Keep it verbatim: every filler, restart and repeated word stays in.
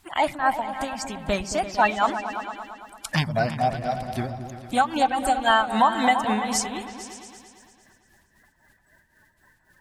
Eigenaar van Tasty Basics, hi Jan. Een van de eigenaren, ja, dankjewel. Jan, jij bent een uh, man met een missie.